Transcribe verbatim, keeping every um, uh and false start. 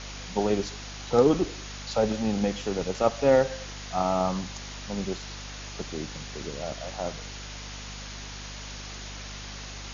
the latest code, so I just need to make sure that it's up there. Um, let me just quickly configure that. I have